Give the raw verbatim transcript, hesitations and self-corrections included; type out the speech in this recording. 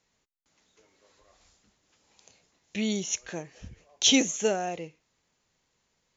писька kizaru